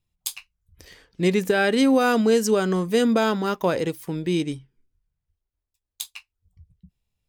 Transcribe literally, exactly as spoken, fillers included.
Nilizaliwa mwezi wa Novemba mwaka wa elfu mbili.